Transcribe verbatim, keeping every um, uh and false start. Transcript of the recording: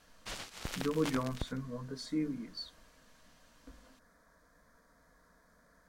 Joe Johnson won the series.